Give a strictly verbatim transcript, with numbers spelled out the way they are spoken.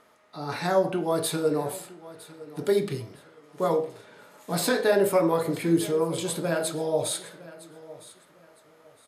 Uh, how do I turn off the beeping? Well, I sat down in front of my computer and I was just about to ask